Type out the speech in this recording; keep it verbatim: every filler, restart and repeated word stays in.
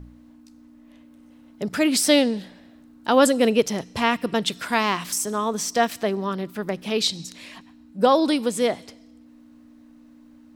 And pretty soon, I wasn't going to get to pack a bunch of crafts and all the stuff they wanted for vacations. Goldie was it.